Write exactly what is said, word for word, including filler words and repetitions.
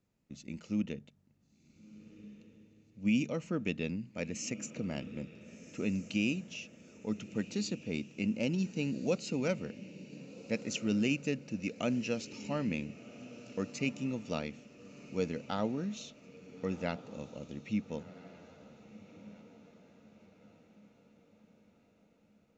included. We are forbidden by the sixth commandment to engage or to participate in anything whatsoever that is related to the unjust harming or taking of life, whether ours or that of other people.